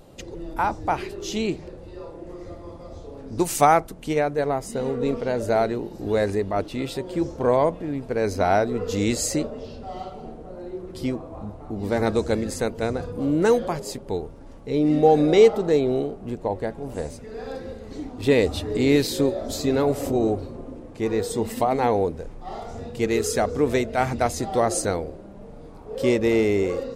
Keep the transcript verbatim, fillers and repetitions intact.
a partir do fato que é a delação do empresário Wesley Batista, que o próprio empresário disse que o, o governador Camilo Santana não participou em momento nenhum de qualquer conversa. Gente, isso, se não for querer surfar na onda, querer se aproveitar da situação, querer